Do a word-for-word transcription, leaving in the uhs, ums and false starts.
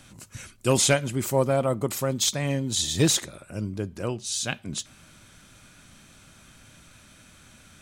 Dill Sentence before that, our good friend Stan Ziska and the Dill Sentence.